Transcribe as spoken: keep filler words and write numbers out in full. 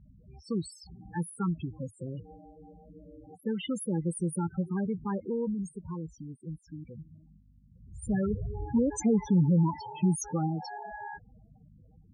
S O S, as some people say. Social services are provided by all municipalities in Sweden. So, we're taking him at his word.